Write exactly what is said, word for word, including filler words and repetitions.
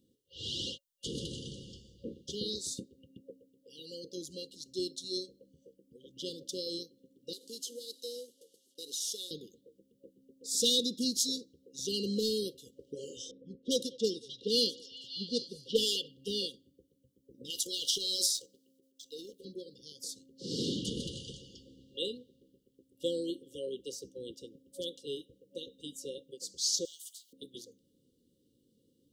Keys, I don't know what those monkeys did to you, or your genitalia. That pizza right there, that is soggy. Soggy pizza is un-American. You cook it till it's done. You get the job done. And that's why, Chaz, today you're going to be on the hot seat. Men? Very, very disappointing. Frankly, that pizza was soft. It was